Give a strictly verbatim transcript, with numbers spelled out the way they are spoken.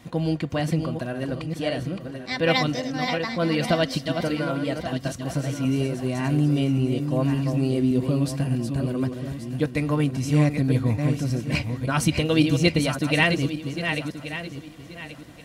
común que puedas encontrar de lo que quieras, ¿no? Ah, pero cuando, no, cuando yo estaba chiquito no había tantas cosas así de, de anime, ni de cómics, ni de videojuegos tan, tan normal. Yo tengo veintisiete, mijo. Entonces, no, si tengo veintisiete, ya estoy grande.